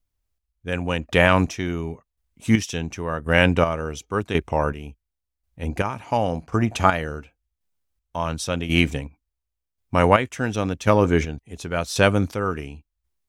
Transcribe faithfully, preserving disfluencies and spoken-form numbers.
then went down to Houston to our granddaughter's birthday party and got home pretty tired on Sunday evening. My wife turns on the television. It's about seven thirty,